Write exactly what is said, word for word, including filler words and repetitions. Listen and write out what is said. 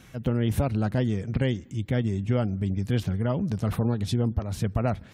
tonalizar la calle Rey y calle Joan veintitrés del Grau, de tal forma que sirvan para separar